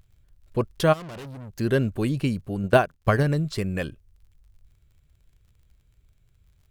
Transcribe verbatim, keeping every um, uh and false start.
பொற்றா மரையின்திறன் பொய்கை பூந்தார் பழனஞ் சென்னல்